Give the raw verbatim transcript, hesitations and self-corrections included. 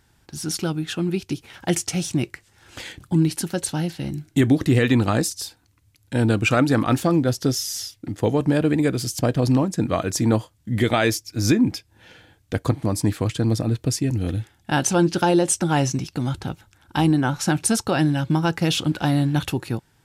Das ist, glaube ich, schon wichtig als Technik, um nicht zu verzweifeln. Ihr Buch Die Heldin reist, äh, da beschreiben Sie am Anfang, dass das im Vorwort mehr oder weniger, dass es zweitausendneunzehn war, als Sie noch gereist sind. Da konnten wir uns nicht vorstellen, was alles passieren würde. Ja, das waren die drei letzten Reisen, die ich gemacht habe. Eine nach San Francisco, eine nach Marrakesch und eine nach Tokio.